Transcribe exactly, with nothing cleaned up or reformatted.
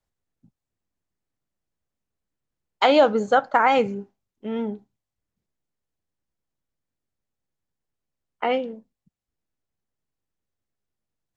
ايوه بالظبط عادي. امم. ايوه.